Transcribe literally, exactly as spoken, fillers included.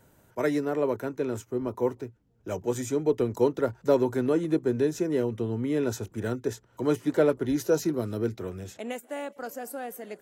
para llenar la vacante en la Suprema Corte. La oposición votó en contra, dado que no hay independencia ni autonomía en las aspirantes, como explica la periodista Silvana Beltrones. En este proceso de selección